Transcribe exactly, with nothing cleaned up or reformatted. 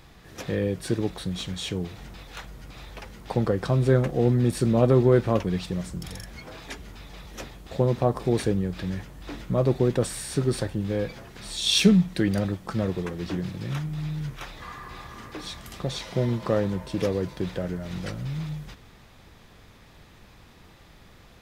えー、ツールボックスにしましょう。今回完全隠密窓越えパークできてますんで、このパーク構成によってね、窓越えたすぐ先でシュンといなくなることができるんでね。しかし今回のキラーは一体誰なんだ。